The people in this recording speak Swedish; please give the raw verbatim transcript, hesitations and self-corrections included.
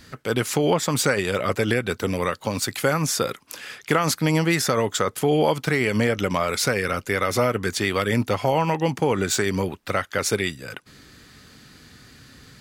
är det få som säger att det ledde till några konsekvenser. Granskningen visar också att två av tre medlemmar säger att deras arbetsgivare inte har någon policy mot trakasserier.